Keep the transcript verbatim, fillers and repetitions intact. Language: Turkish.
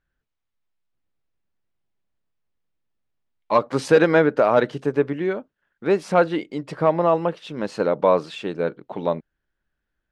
Aklı selim, evet, hareket edebiliyor ve sadece intikamını almak için mesela bazı şeyler kullan.